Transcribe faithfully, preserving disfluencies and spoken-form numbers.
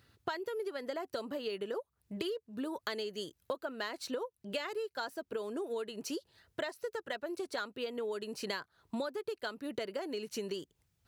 పంతొమ్మిది వందల తొంభై ఏడులో, డీప్ బ్లూ అనేది ఒక మ్యాచ్లో గ్యారీ కాస్పరోవ్ను ఓడించి ప్రస్తుత ప్రపంచ ఛాంపియన్ను ఓడించిన మొదటి కంప్యూటర్గా నిలిచింది.